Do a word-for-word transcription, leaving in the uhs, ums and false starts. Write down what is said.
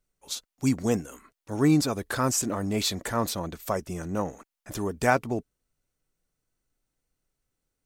we win them. Marines are the constant our nation counts on to fight the unknown. And through adaptable